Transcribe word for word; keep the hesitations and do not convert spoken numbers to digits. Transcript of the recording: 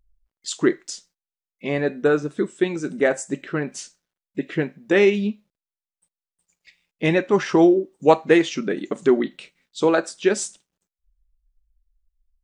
script, and it does a few things. It gets the current the current day, and it will show what day is today of the week. So let's just